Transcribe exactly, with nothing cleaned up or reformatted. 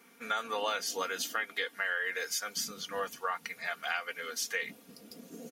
Nonetheless let his friend get married at Simpson's North Rockingham Avenue estate.